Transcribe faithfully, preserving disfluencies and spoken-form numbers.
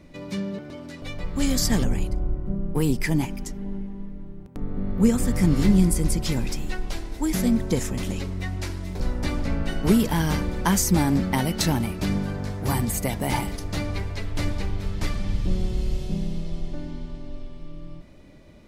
We accelerate. We connect. We offer convenience and security. We think differently. We are Assmann Electronic. One step ahead.